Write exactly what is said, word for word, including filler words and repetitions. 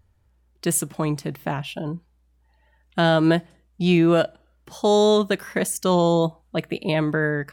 disappointed fashion. Um, you pull the crystal, like the amber